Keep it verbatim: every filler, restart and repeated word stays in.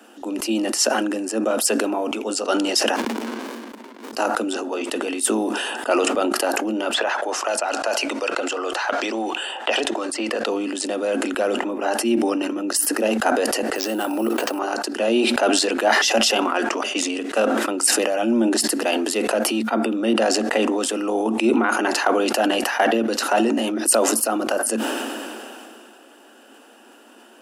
قمتي نتسأن جنزب أبسجم عودي أزغن يسرع تاكم زهوي تجلسوا قالوا بنك تاتون بسرح كوفرات عرتاتي قبر كم زلوا تحبروا دحرت قنسي تطويل زنبر قالوا مبراتي بون المنجس تجري كابت كزنا ملك كتمات تجري كاب زرقاح شرشة معلتو حزير كاب منجس فيرال منجس تجري بزكاتي كاب ميدا زكاير وزلوا جي مع خنات حبريتان يتحدى بتخالن أي محصاو في السامة تزك